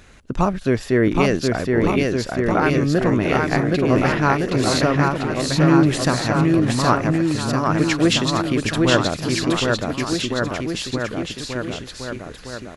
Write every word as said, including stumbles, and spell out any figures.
The popular theory is, I believe, is that I'm a middleman acting on behalf of some new South which wishes to keep its whereabouts.